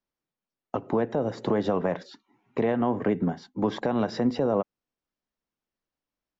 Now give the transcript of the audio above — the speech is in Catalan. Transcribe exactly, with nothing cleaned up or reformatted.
El poeta destrueix el vers, crea nous ritmes, buscant l'essència de la